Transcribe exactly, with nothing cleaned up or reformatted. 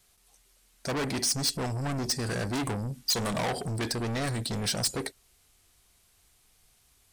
Dabei geht es nicht nur um humanitäre Erwägungen, sondern auch um veterinärhygienische Aspekte.